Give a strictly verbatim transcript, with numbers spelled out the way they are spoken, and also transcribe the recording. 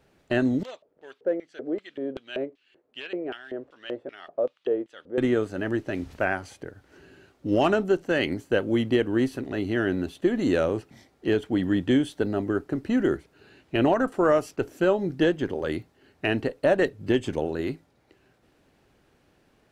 and look for things that we could do to make getting our information, our updates, our videos, and everything faster. One of the things that we did recently here in the studios is we reduced the number of computers. In order for us to film digitally and to edit digitally,